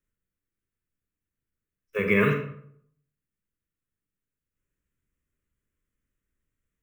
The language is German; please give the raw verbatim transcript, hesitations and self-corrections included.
Sehr gern.